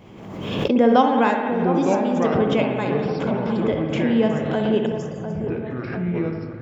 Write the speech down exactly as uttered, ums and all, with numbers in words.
In the long run, this means the project might be completed three years ahead of schedule.